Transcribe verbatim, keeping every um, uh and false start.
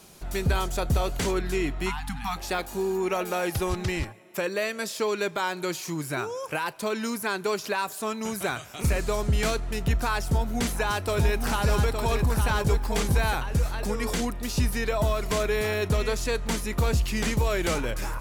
میدم شاتات کلی بیگ تو پاک شکور all eyes on me فلیم شعله بند و شوزم رتا لوزن داشت لفظ و نوزن صدا میاد میگی پشمام هوزه تالت خرابه کار کن صد و کنزه کنی خورد میشی زیر آرواره داداشت موزیکاش کیری وایراله